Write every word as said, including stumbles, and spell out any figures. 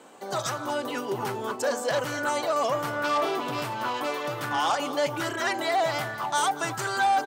طعمنيو تزرنا يوم هاي نقرني عبد الله